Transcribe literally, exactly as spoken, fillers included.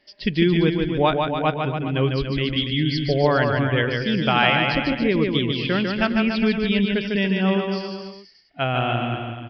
to do with what, what the notes may be used for and who they're seen by. And typically it would be insurance companies who would be interested in notes. Uh,